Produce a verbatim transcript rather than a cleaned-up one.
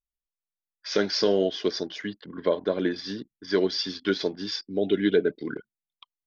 cinq cent soixante-huit boulevard d'Arlésie, zéro six, deux cent dix Mandelieu-la-Napoule